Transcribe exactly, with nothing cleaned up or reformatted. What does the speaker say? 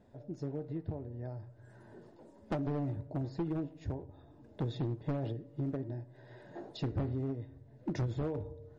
这个地图里啊，本来公司用处都是偏是因为呢，就可以住宿